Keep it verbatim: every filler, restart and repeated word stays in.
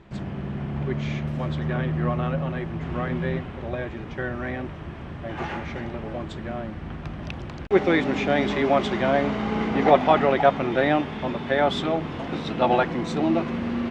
which once again, if you're on uneven terrain there, it allows you to turn around and get the machine level once again. With these machines here, once again, you've got hydraulic up and down on the power cell, because it's a double acting cylinder.